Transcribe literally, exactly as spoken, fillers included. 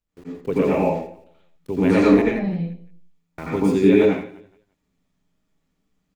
ควรจะออกถูกไหมเราไม่ได้หาคนซื้อ